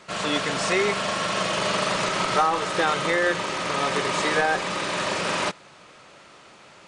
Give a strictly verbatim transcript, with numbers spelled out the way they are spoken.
So you can see valves down here. I don't know if you can see that.